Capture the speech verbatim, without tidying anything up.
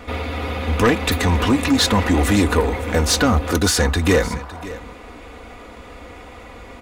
Brake to completely stop your vehicle and start the descent again.